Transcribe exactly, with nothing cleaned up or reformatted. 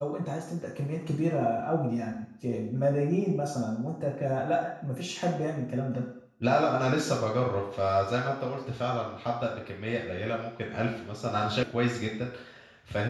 أو أنت عايز تبدأ كميات كبيرة أوي يعني ك ملايين مثلًا وأنت ك لأ، ما فيش حد بيعمل الكلام ده. لا، لأ، أنا لسه باجرّب، فزي ما أنت قُلت فعلًا هابدأ بكمية قليلة ممكن ألف مثلًا، أنا شايف كويس جدًا، فاهم؟